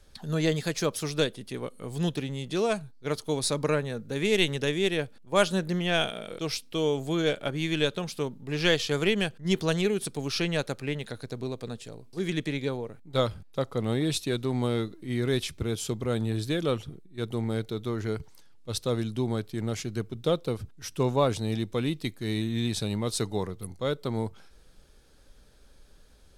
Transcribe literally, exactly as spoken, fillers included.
Но я не хочу обсуждать эти внутренние дела городского собрания, доверие, недоверие. Важно для меня то, что вы объявили о том, что в ближайшее время не планируется повышение отопления, как это было поначалу. Вы вели переговоры. Да, так оно есть. Я думаю, и речь перед собранием сделал. Я думаю, это тоже поставил думать и наших депутатов, что важно или политика, или заниматься городом. Поэтому